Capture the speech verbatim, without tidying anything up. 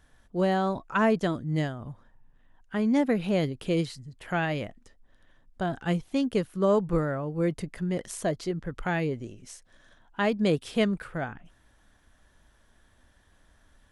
Well, I don't know. I never had occasion to try it. But I think if Loughborough were to commit such improprieties, I'd make him cry.